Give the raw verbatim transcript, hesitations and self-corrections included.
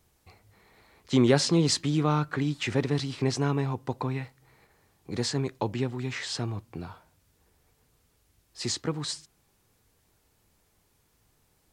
tím jasněji zpívá klíč ve dveřích neznámého pokoje, kde se mi objevuješ samotná. Jsi zprvu